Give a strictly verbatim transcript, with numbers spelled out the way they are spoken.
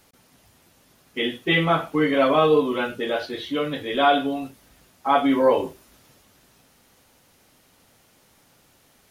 El tema fue grabado durante las sesiones del álbum Abbey Road.